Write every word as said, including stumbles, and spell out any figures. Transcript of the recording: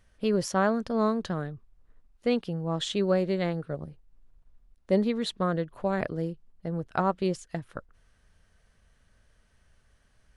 He was silent a long time, thinking while she waited angrily. Then he responded quietly and with obvious effort.